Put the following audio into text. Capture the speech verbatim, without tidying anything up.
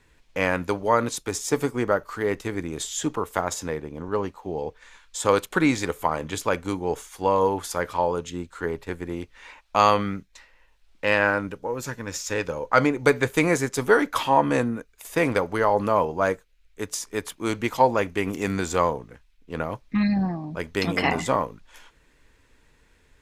And the one specifically about creativity is super fascinating and really cool. So it's pretty easy to find. Just like Google flow, psychology, creativity. Um, and what was I going to say though? I mean, but the thing is, it's a very common thing that we all know. Like it's it's it would be called like being in the zone. You know, mm, like being in okay. the zone.